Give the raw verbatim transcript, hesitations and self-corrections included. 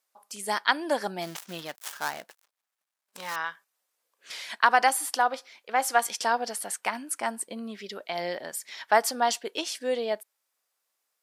dieser andere Mensch mir jetzt schreibt. Ja. Aber das ist, glaube ich, weißt du was, ich glaube, dass das ganz, ganz individuell ist. Weil zum Beispiel, ich würde jetzt